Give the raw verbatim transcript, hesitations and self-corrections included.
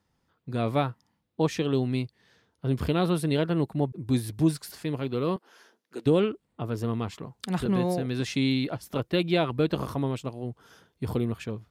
גאווה, עושר לאומי. אז מבחינה זו זה נראה לנו כמו בזבוז כספים אחר גדולו, גדול, אבל זה ממש לא. אנחנו... זה בעצם איזושהי אסטרטגיה הרבה יותר חכמה ממה שאנחנו יכולים לחשוב.